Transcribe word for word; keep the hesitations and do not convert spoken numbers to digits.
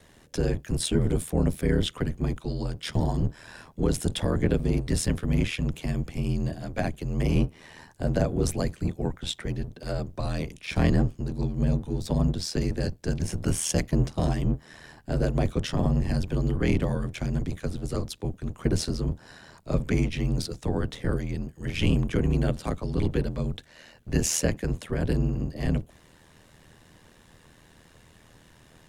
Uh, conservative foreign affairs critic Michael uh, Chong was the target of a disinformation campaign uh, back in May uh, that was likely orchestrated uh, by China. The Globe and Mail goes on to say that uh, this is the second time uh, that Michael Chong has been on the radar of China because of his outspoken criticism of Beijing's authoritarian regime. Joining me now to talk a little bit about this second threat and, and